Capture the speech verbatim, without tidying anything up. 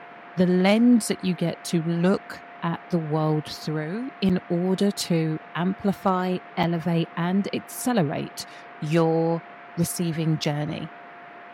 the lens that you get to look at the world through in order to amplify, elevate, and accelerate your receiving journey.